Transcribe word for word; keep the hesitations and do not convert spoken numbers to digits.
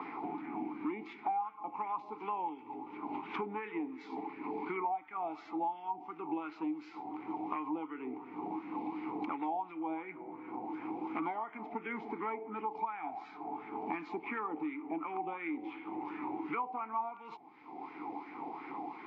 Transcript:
reached out across the globe to millions who, like us, long for the blessings of liberty. Along the way, Americans produced the great middle class and security in old age, built unrivaled